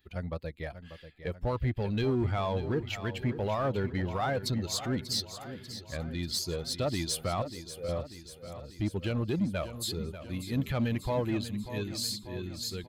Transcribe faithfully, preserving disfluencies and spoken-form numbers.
We're talking about that gap. About that gap. If poor people if knew people how knew rich how rich people rich are, there'd be riots in the streets. And these uh, studies found uh, people generally didn't know. So the income inequality is is is uh,